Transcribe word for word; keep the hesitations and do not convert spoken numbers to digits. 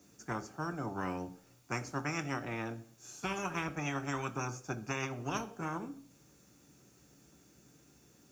Discuss her new role. Thanks for being here, Anne. So happy you're here with us today. Welcome.